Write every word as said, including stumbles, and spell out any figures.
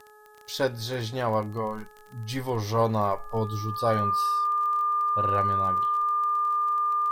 Przedrzeźniała go dziwożona, podrzucając ramionami.